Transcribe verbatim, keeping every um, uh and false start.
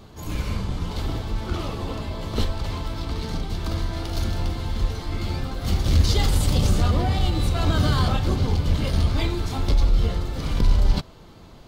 Justice reigns from above.